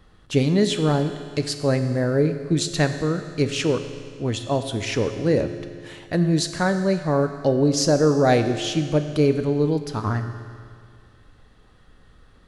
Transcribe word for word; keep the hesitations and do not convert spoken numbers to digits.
"Jane is right," exclaimed Mary, whose temper, if short, was also short-lived, and whose kindly heart always set her right if she but gave it a little time.